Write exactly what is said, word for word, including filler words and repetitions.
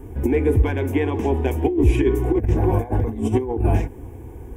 Niggas better get up off that bullshit quick.